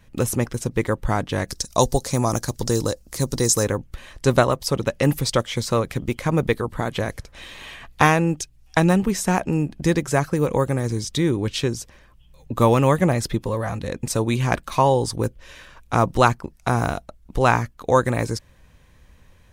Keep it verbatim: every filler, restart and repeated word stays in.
let's make this a bigger project. Opal came on a couple, day la- couple days later, developed sort of the infrastructure so it could become a bigger project. And and then we sat and did exactly what organizers do, which is go and organize people around it. And so we had calls with uh, black uh, black organizers.